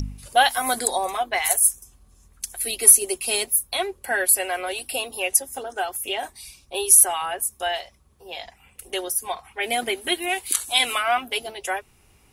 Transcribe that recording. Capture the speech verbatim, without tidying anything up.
But I'm going to do all my best for you can see the kids in person. I know you came here to Philadelphia and you saw us, but yeah, they were small. Right now they're bigger, and Mom, they're going to drive